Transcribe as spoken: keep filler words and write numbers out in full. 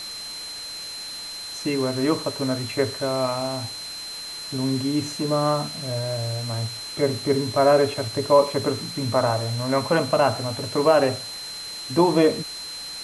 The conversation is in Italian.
Sì, guarda, io ho fatto una ricerca lunghissima, eh, ma per, per imparare certe cose, cioè per imparare, non le ho ancora imparate, ma per trovare dove